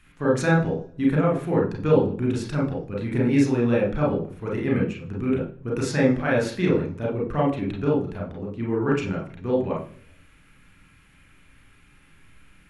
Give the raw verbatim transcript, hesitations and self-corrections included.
For example, you cannot afford to build a Buddhist temple, but you can easily lay a pebble before the image of the Buddha, with the same pious feeling that would prompt you to build the temple if you were rich enough to build one.